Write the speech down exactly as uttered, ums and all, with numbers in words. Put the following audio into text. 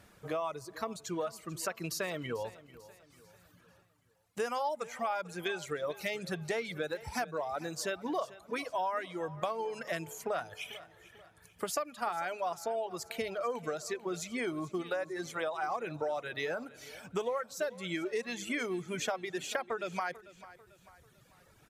God as it comes to us from Second Samuel. Then all the tribes of Israel came to David at Hebron and said, "Look, we are your bone and flesh. For some time, while Saul was king over us, it was you who led Israel out and brought it in. The Lord said to you, 'It is you who shall be the shepherd of my people.'"